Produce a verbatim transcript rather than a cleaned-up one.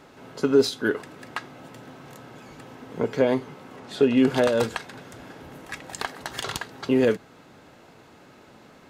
to this screw. Okay, so you have you have